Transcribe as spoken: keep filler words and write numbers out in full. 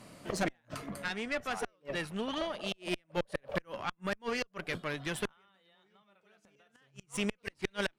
A mí me ha pasado desnudo y, y en boxer, pero me he movido porque pues, yo soy... Ah, ya, no, me refiero a sentarse. Y sí me presiono la